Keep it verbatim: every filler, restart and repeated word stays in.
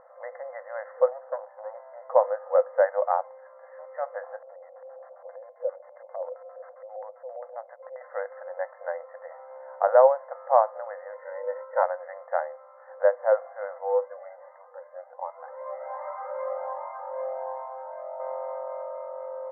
making it a fully functioning e-commerce website or app to suit your business needs within seventy-two hours. You also won't have to pay for it for the next ninety days. Allow us to partner with you during this challenging time. Let's help to evolve the way you do business online.